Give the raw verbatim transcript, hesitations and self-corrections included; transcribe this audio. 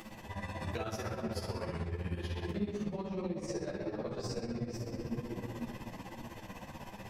Gaziantep Spor'a gönderildi. Bir futbolcu olmak istedim. Hoca senin